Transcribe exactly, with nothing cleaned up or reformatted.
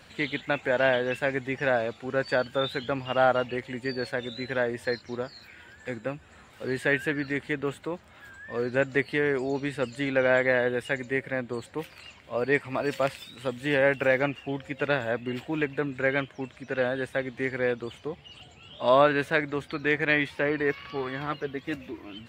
देखिए कितना प्यारा है, जैसा कि दिख रहा है पूरा चारों तरफ से एकदम हरा हरा देख लीजिए, जैसा कि दिख रहा है इस साइड पूरा एकदम, और इस साइड से भी देखिए दोस्तों, और इधर देखिए वो भी सब्जी लगाया गया है जैसा कि देख रहे हैं दोस्तों। और एक हमारे पास सब्जी है ड्रैगन फ्रूट की तरह है, बिल्कुल एकदम ड्रैगन फ्रूट की तरह है जैसा कि देख रहे हैं दोस्तों। और जैसा कि दोस्तों देख रहे हैं इस साइड एक यहाँ पे देखिए